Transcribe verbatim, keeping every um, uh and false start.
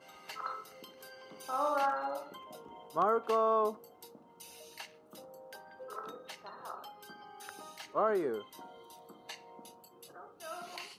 Hello. Marco. Stop. Where are you? I don't know.